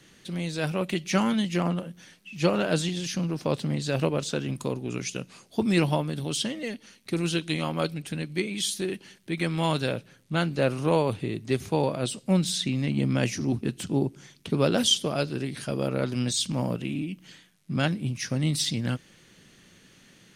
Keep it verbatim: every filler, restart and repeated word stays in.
فاطمه زهرا که جان جان جان عزیزشون رو فاطمه زهرا بر سر این کار گذاشتن. خب میر حامد حسینه که روز قیامت میتونه بایسته بگه مادر من در راه دفاع از اون سینه مجروح تو که ولست و ادری خبر المسماری، من این چنین سینه